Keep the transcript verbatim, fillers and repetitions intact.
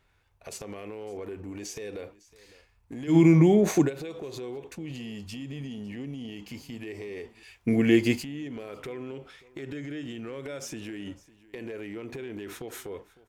asamano wada duni seeda lewru ndu fuɗata ko so waktuji jeeɗiɗi joni e kikide he ngule kiki ma tolno e degré ji nogas e joyi e nder yontere nde fof